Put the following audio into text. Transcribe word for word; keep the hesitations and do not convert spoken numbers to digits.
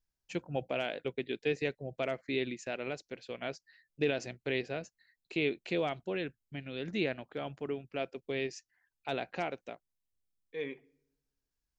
mucho como para lo que yo te decía, como para fidelizar a las personas de las empresas que, que van por el menú del día, no que van por un plato pues a la carta. Eh,